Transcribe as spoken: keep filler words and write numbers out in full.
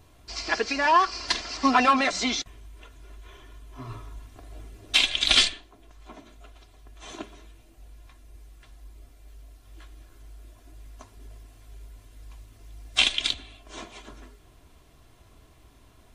Un peu de pinard? Ah non, merci.